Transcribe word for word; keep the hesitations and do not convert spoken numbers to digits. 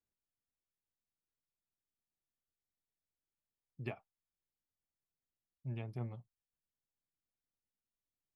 Ya, ya entiendo.